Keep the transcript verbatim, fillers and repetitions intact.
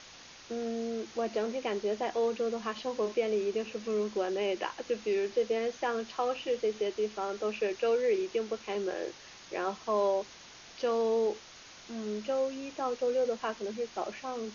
嗯，我整体感觉在欧洲的话，生活便利一定是不如国内的。就比如这边像超市这些地方，都是周日一定不开门，然后周嗯，周一到周六的话，可能是早上